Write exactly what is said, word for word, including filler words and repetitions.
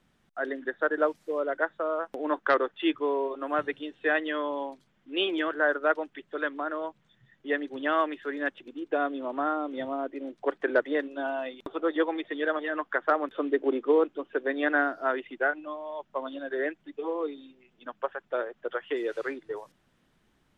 Al ingresar el auto a la casa, unos cabros chicos, no más de quince años, niños, la verdad, con pistola en mano, y a mi cuñado, a mi sobrina chiquitita, a mi mamá, mi mamá tiene un corte en la pierna, y nosotros, yo con mi señora mañana nos casamos, son de Curicó, entonces venían a, a visitarnos para mañana el evento y todo, y, y nos pasa esta, esta tragedia terrible, bueno.